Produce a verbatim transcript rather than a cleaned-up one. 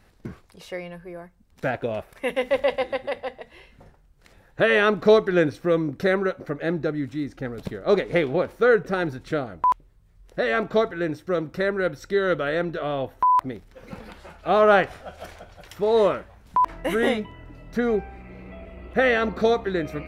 You sure you know who you are? Back off. Hey, I'm Corpulence from camera from M W G's Camera Obscura. Okay, hey, what? Third time's a charm. Hey, I'm Corpulence from Camera Obscura by M. Oh, f me. All right. Four, three, two. Hey, I'm Corpulence from.